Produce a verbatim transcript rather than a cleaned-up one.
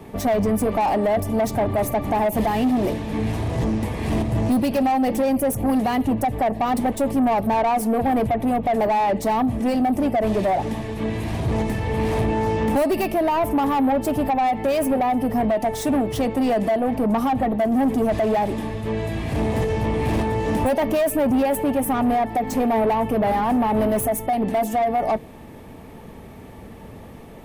सुरक्षा एजेंसियों का अलर्ट, लश्कर कर सकता है फिदायीन हमले। यूपी के मऊ में ट्रेन से स्कूल वैन की टक्कर, पांच बच्चों की मौत, नाराज लोगों ने पटरियों पर लगाया जाम, रेल मंत्री करेंगे दौरा। मोदी के खिलाफ महामोर्चे की कवायद तेज, मुलायम की घर बैठक शुरू, क्षेत्रीय दलों के महागठबंधन की है तैयारी। रोहतक केस में डीएसपी के सामने अब तक छह महिलाओं के बयान, मामले में सस्पेंड बस ड्राइवर और